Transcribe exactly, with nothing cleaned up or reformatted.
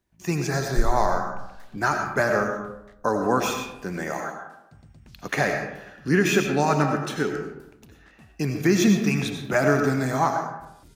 things as they are, not better or worse than they are. Okay, leadership law number two. Envision things better than they are.